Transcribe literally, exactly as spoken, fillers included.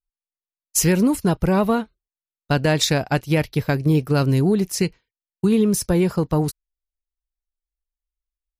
Свернув направо, подальше от ярких огней главной улицы, Уильямс поехал по узкой